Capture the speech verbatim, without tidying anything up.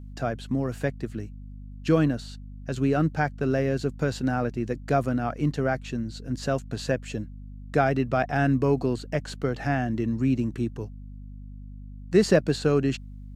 types more effectively. Join us as we unpack the layers of personality that govern our interactions and self-perception, guided by Anne Bogel's expert hand in reading people. This episode is